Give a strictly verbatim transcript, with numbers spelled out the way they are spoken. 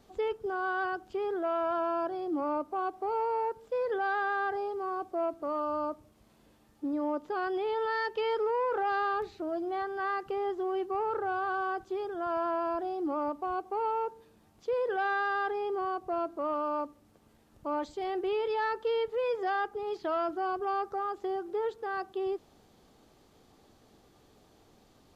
Signak chilari mo pop pop, chilari mo pop pop. Nyotanila ke lura, shunmena ke zuibora, chilari mo pop pop, chilari mo pop pop. Oshembiria ki vizatni shazabla kansik dështaki.